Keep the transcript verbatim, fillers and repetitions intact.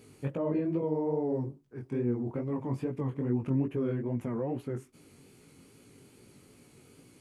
He estado viendo, este, buscando los conciertos que me gustan mucho de Guns N' Roses.